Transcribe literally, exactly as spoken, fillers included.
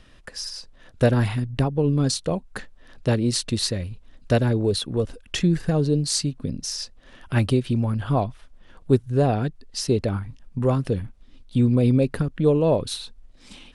that I had doubled my stock, that is to say, that I was worth two thousand sequins. I gave him one half. With that, said I, brother, you may make up your loss.